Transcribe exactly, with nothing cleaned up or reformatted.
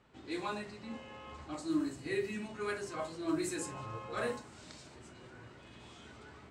A one entity, autosomal recessive. Hereditary hemochromatosis, autosomal recessive. Got it?